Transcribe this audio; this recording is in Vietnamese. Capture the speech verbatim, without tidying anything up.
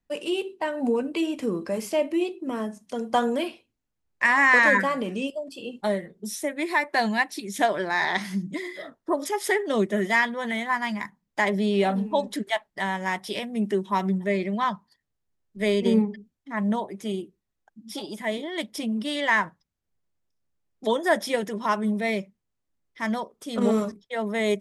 Tôi ít đang muốn đi thử cái xe buýt mà tầng tầng ấy. Có À, thời gian để đi không chị? ở xe buýt hai tầng á, chị sợ là không sắp xếp nổi thời gian luôn đấy Lan Anh ạ. Tại vì um, hôm Ừ. chủ nhật à, là chị em mình từ Hòa Bình về đúng không? Về đến Ừ. Hà Nội thì chị thấy lịch trình ghi là bốn giờ chiều từ Hòa Bình về Hà Nội thì bốn giờ Ờ. chiều về